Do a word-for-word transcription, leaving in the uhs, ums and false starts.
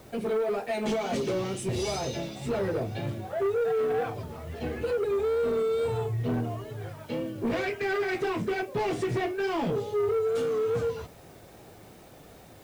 And for the whole of N Y, don't want to say why, Florida. Right there, right off that post from now.